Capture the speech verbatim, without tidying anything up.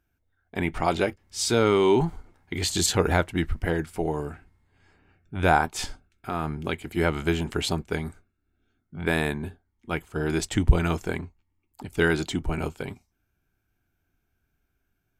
any project. So I guess just sort of have to be prepared for that. Um, like if you have a vision for something, then like for this two point oh thing, if there is a two point oh thing,